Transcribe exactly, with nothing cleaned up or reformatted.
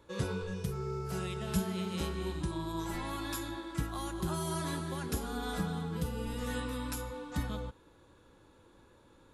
เคยได้มอนอดอ้อนป้อนหา